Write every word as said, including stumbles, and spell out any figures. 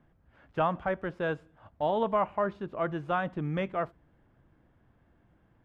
John Piper says, all of our hardships are designed to make our